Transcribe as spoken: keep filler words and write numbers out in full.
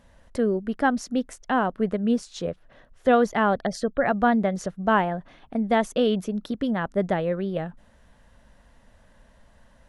two becomes mixed up with the mischief, throws out a superabundance of bile, and thus aids in keeping up the diarrhea.